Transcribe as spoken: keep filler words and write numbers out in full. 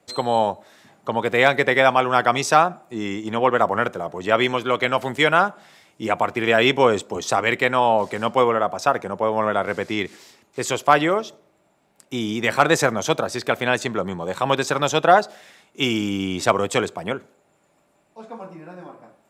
Es como, como que te digan que te queda mal una camisa y, y no volver a ponértela. Pues ya vimos lo que no funciona y a partir de ahí pues, pues saber que no, que no puede volver a pasar, que no puede volver a repetir esos fallos y dejar de ser nosotras. Es que al final es siempre lo mismo. Dejamos de ser nosotras y se aprovechó el Español. Óscar Martínez, de Marca.